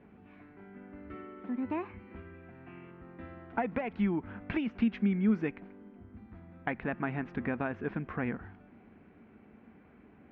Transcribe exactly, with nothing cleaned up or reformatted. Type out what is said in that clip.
それで? I beg you, please teach me music. I clap my hands together as if in prayer.